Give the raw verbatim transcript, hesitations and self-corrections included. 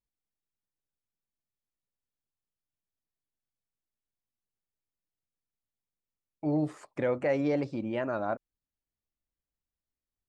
Uf, creo que ahí elegiría nadar.